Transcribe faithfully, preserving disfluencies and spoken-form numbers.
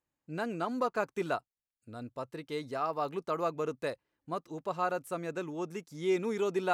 ನಂಗ್ ನಂಬಕ್ಕಾಗ್ತಿಲ್ಲ! ನನ್ ಪತ್ರಿಕೆ ಯಾವಾಗ್ಲೂ ತಡ್ವಾಗ್ ಬರುತ್ತೆ ಮತ್ ಉಪಾಹಾರದ್ ಸಮ್ಯದಲ್ ಓದ್ಲಿಕ್ ಏನೂ ಇರೋದಿಲ್ಲ.